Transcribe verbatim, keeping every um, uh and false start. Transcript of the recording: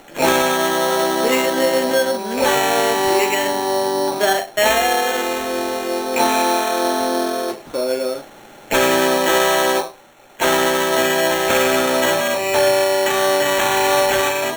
Living a life again, the end. Sorry.